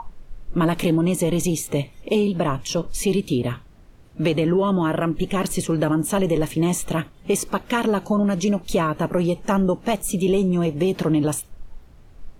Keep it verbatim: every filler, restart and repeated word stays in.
Ma la cremonese resiste e il braccio si ritira. Vede l'uomo arrampicarsi sul davanzale della finestra e spaccarla con una ginocchiata, proiettando pezzi di legno e vetro nella stanza.